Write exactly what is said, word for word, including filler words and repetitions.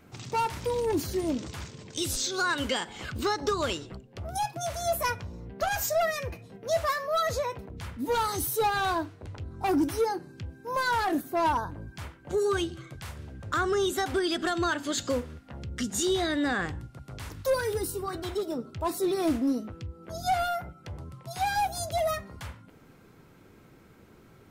Потушим. Из шланга водой. Нет, Нефиса, тот шланг не поможет. Вася, а где Марфа? Ой, а мы и забыли про Марфушку. Где она? Кто ее сегодня видел последний? Я! Я видела!